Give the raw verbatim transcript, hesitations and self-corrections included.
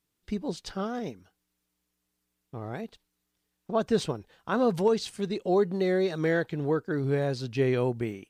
people's time. All right. How about this one? I'm a voice for the ordinary American worker who has a job.